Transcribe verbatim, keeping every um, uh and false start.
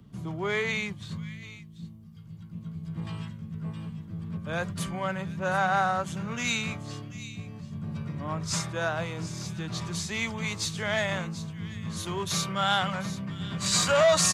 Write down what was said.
The waves at twenty thousand leagues on stallions stitched to seaweed strands, so smiling, so